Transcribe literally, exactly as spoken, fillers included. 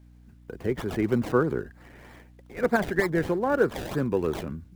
that takes us even further. You know, Pastor Greg, there's a lot of symbolism